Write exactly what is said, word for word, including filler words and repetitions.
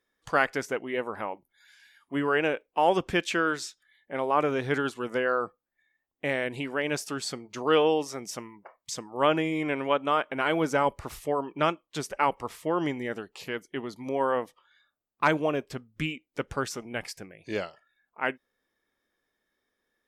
practice that we ever held. We were in a, all the pitchers and a lot of the hitters were there, and he ran us through some drills and some some running and whatnot. And I was outperform, not just outperforming the other kids. It was more of I wanted to beat the person next to me. Yeah, I